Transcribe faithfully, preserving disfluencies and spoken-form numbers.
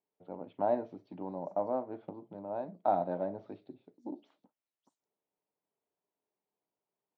Aber ich meine, es ist die Donau. Aber wir versuchen den Rhein. Ah, der Rhein ist richtig. Ups.